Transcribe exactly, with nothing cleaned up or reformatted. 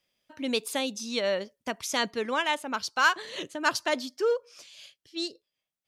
Le médecin, il dit euh, « T'as poussé un peu loin, là, ça marche pas. Ça marche pas du tout. » Puis,